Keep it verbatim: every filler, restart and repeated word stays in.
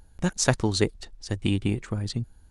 "That settles it," said the idiot, rising.